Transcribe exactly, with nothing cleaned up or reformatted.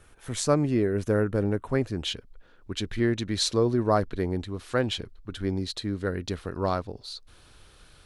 For some years there had been an acquaintanceship, which appeared to be slowly ripening into a friendship between these two very different rivals.